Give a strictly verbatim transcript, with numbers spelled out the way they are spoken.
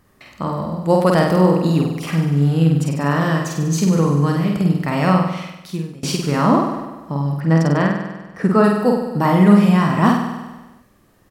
어, 무엇보다도 이 욕향님 제가 진심으로 응원할 테니까요. 기운 내시고요. 어, 그나저나 그걸 꼭 말로 해야 알아?